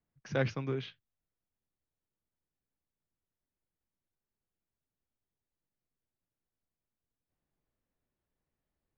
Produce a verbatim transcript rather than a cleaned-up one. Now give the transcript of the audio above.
O que você acha que são dois?